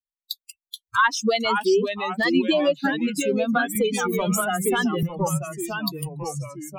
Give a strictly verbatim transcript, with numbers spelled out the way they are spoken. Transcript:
Ash Wednesday, na the day we can remember Satan from Sunday.